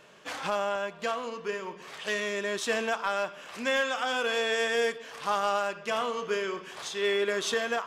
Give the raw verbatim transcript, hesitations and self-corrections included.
ها قلبي وحيل شلعة من العريق، ها قلبي وشيل شلعة